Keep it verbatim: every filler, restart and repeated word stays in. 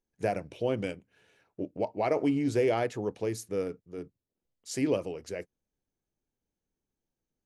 that employment. Why don't we use A I to replace the the C-level exec